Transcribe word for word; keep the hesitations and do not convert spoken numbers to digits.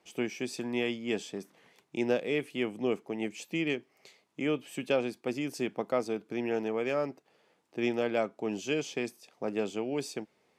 что еще сильнее е шесть. И на эф е вновь конь эф четыре. И вот всю тяжесть позиции показывает примерный вариант. три ноль, конь же шесть, ладья же восемь.